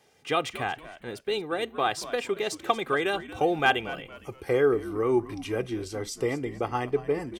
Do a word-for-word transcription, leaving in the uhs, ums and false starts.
Judge Cat, and it's being read by special guest comic reader Paul Mattingly. A pair of robed judges are standing behind a bench.